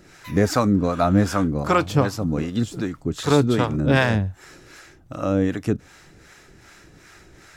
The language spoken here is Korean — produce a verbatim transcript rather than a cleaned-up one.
내 선거, 남의 선거. 그렇죠. 해서 뭐 이길 수도 있고 질 그렇죠. 수도 있는데 네. 어, 이렇게